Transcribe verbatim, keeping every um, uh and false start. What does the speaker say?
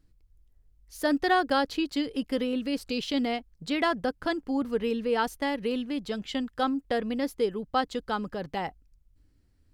संतरागाछी च इक railway station ऐ जेह्‌ड़ा दक्खन पूर्व रेलवे आस्तै रेलवे जंक्शन कम टर्मिनस दे रूपा च कम्म करदा ऐ।